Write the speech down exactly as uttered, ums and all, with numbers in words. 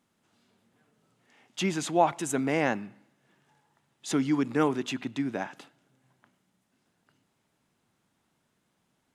Jesus walked as a man so you would know that you could do that.